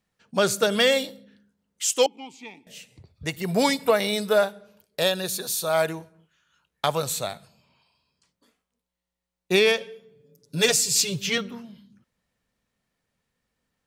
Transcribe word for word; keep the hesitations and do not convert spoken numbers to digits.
Mas também estou consciente de que muito ainda é necessário avançar. E, nesse sentido,